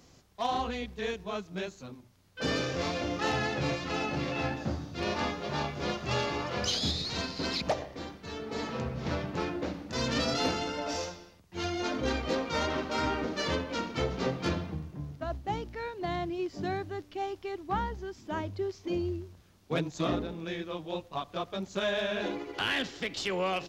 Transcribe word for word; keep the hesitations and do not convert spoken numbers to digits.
All he did was miss him. The baker man, he served the cake, it was a sight to see. When suddenly the wolf popped up and said, I'll fix you off.